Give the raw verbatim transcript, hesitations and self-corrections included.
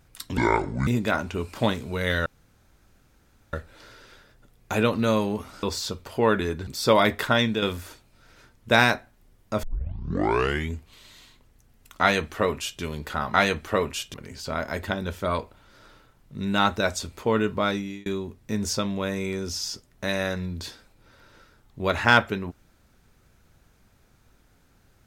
we had gotten to a point where I don't know, feel supported. So I kind of, that way I approached doing comedy. I approached comedy. So I, I kind of felt not that supported by you in some ways. And what happened